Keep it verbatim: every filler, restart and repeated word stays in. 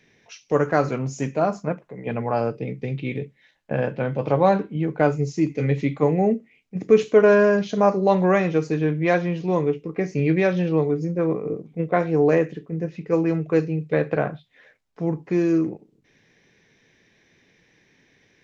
se por acaso eu necessitasse, né, porque a minha namorada tem, tem que ir uh, também para o trabalho, e eu caso necessite também fico com um, e depois para chamado long range, ou seja, viagens longas, porque assim, e viagens longas, ainda com um carro elétrico, ainda fica ali um bocadinho pé atrás, porque